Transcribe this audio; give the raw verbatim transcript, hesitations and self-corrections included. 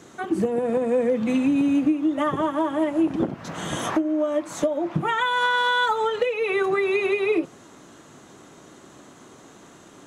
early light, what so proudly we